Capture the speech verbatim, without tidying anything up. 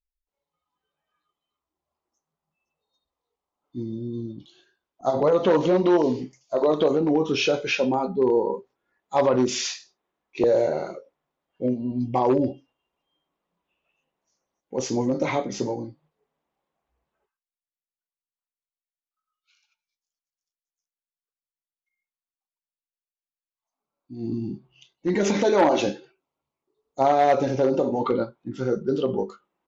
Hum. Agora eu tô vendo. Agora eu tô vendo um outro chefe chamado Avarice, que é um, um baú. Pô, se movimenta rápido esse baú, hein? Hum. Tem que acertar ele onde? Ah, tem que acertar dentro da boca, né? Tem que acertar dentro da boca.